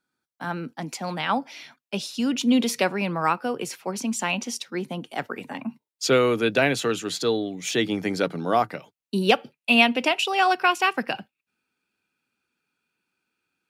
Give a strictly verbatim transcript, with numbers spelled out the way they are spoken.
um, until now, a huge new discovery in Morocco is forcing scientists to rethink everything. So the dinosaurs were still shaking things up in Morocco? Yep, and potentially all across Africa.